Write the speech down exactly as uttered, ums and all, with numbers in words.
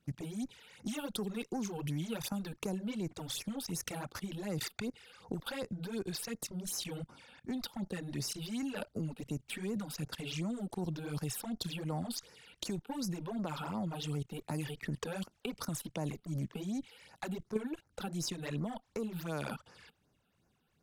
du pays, y est retourné aujourd'hui afin de calmer les tensions, c'est ce qu'a appris l'A F P auprès de cette mission. Une trentaine de civils ont été tués dans cette région au cours de récentes violences qui opposent des Bambara, en majorité agriculteurs et principale ethnie du pays, à des Peuls, traditionnellement éleveurs.